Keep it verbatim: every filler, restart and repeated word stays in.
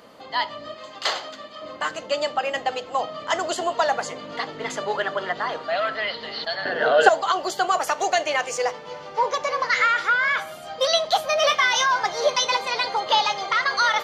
Dad! Bakit ganyan pa rin ang damit mo? Ano gusto mong palabasin? Dad, pinasabugan na po nila tayo. My order is this. So, ang gusto mo, pasabugan din natin sila. Pugat na ng mga ahas! Nilingkis na nila tayo! Maghihintay na lang sila ng kung kailan yung tamang oras